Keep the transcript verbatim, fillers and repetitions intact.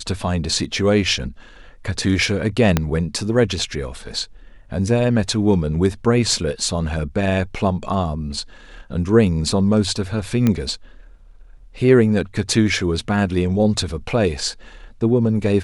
To find a situation, Katusha again went to the registry office, and there met a woman with bracelets on her bare, plump arms and rings on most of her fingers. Hearing that Katusha was badly in want of a place, the woman gave